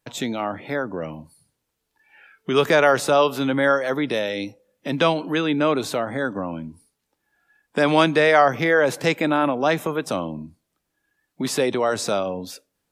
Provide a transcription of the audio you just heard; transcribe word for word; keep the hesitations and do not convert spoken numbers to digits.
watching our hair grow. We look at ourselves in the mirror every day and don't really notice our hair growing. Then one day our hair has taken on a life of its own. We say to ourselves,